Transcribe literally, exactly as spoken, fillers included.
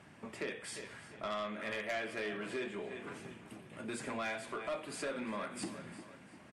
ticks, um, and it has a residual. This can last for up to seven months.